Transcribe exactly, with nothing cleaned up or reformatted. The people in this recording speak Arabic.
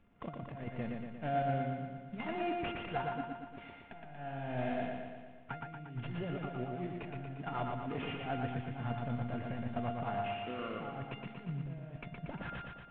يعني لا الجزء الأول كان من أعظم الأشياء اللي شفناها بسنة ألفين وثلاثة عشر.